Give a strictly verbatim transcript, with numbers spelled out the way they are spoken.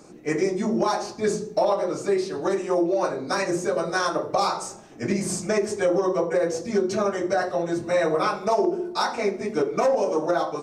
and then you watch this organization, Radio One and ninety-seven point nine The Box, and these snakes that work up there and still turn their back on this man, when I know I can't think of no other rappers